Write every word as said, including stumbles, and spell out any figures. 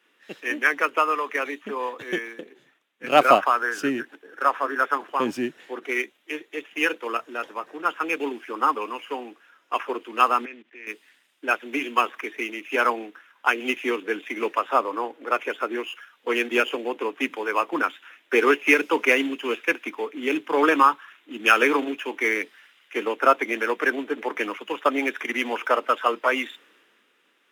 Eh, me ha encantado lo que ha dicho eh, Rafa, Rafa, de, sí. Rafa Vila San Juan, sí. porque es, es cierto, la, las vacunas han evolucionado, no son afortunadamente las mismas que se iniciaron a inicios del siglo pasado, ¿no? Gracias a Dios, hoy en día son otro tipo de vacunas, pero es cierto que hay mucho escéptico, y el problema, y me alegro mucho que, que lo traten y me lo pregunten, porque nosotros también escribimos cartas al país